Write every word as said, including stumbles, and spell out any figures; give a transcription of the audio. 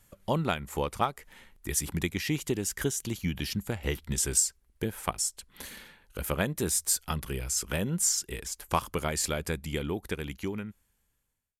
Online-Vortrag, der sich mit der Geschichte des christlich-jüdischen Verhältnisses befasst. Referent ist Andreas Renz, er ist Fachbereichsleiter Dialog der Religionen